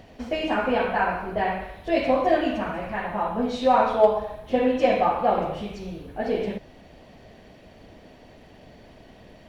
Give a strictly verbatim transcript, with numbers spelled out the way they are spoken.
非常非常大的负担。所以从这个立场来看的话，我们希望说全民健保要永续经营，而且全